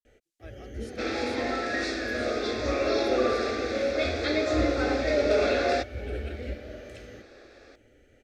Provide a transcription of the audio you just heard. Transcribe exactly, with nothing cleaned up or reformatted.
I understand.